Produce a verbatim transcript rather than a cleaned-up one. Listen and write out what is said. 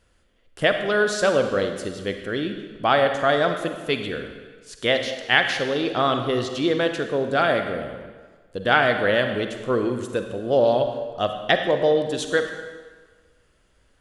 Kepler celebrates his victory by a triumphant figure, sketched actually on his geometrical diagram, the diagram which proves that the law of equable description